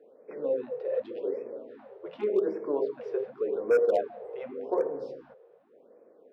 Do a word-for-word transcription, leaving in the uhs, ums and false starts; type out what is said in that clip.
committed to education. We came to the school specifically to look at the importance